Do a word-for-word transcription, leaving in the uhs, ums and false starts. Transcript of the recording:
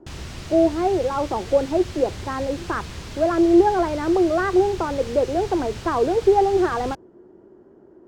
กูให้เราสองคนให้เกียรติการไอ้สัตว์เวลามีเรื่องอะไรนะมึงลากเรื่องตอนเด็กๆเรื่องสมัยเก่าเรื่องเที่ยเรื่องหาอะไรมา